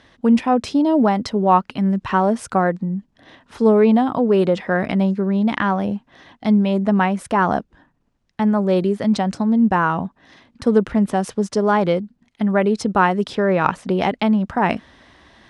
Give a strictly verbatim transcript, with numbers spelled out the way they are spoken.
When Troutina went to walk in the palace garden, Florina awaited her in a green alley and made the mice gallop, and the ladies and gentlemen bow, till the princess was delighted and ready to buy the curiosity at any price.